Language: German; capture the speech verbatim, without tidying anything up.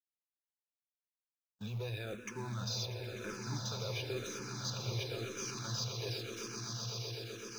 Lieber Herr Thomas, Flugzeugabsturz ist Zustand ganz vergessen.